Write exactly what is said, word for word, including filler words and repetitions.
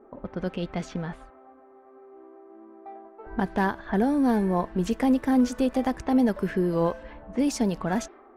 お届けいたします。また、ハロン湾を身近に感じていただくための工夫を随所に凝らして